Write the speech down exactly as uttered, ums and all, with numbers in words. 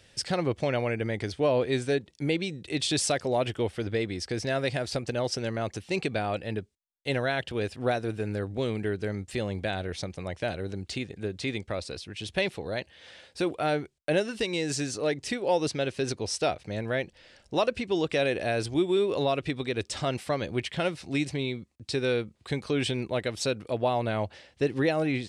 It's kind of a point I wanted to make as well, is that maybe it's just psychological for the babies, because now they have something else in their mouth to think about and to interact with rather than their wound or them feeling bad or something like that, or them teething, the teething process, which is painful, right? So uh, another thing is, is like to all this metaphysical stuff, man, right? A lot of people look at it as woo-woo. A lot of people get a ton from it, which kind of leads me to the conclusion, like I've said a while now, that reality